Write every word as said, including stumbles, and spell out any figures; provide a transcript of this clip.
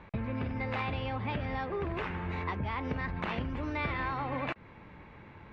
In the light of your halo, I got my angel now.